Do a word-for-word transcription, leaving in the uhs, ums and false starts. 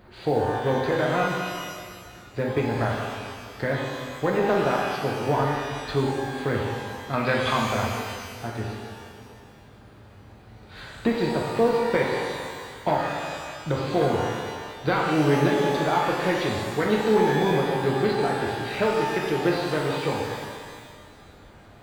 four, rotate the hand, then bring it back, okay? When you've done that, it's called one, two, three, and then palm down, like this. This is the first phase of the form that will relate to the application. When you're doing the movement of your wrist like this, it helps you keep your wrist very strong.